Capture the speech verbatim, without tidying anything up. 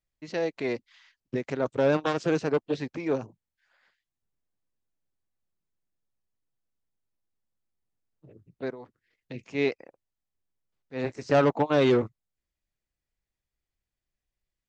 Dice de que, de que la prueba de embarazo le salió positiva. Pero es que, es que si hablo con ellos,